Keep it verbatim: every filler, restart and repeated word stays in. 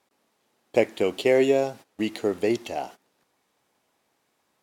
Pectocaria recurvata.